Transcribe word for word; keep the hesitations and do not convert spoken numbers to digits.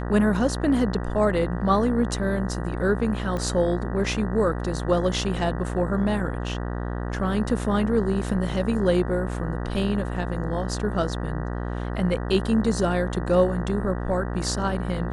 When her husband had departed, Molly returned to the Irving household where she worked as well as she had before her marriage, trying to find relief in the heavy labor from the pain of having lost her husband and the aching desire to go and do her part beside him